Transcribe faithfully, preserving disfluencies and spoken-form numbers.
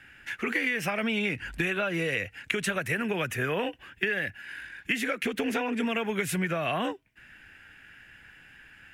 그렇게 예, 사람이 뇌가 예, 교차가 되는 것 같아요. 예, 이 시각 교통 상황 좀 알아보겠습니다.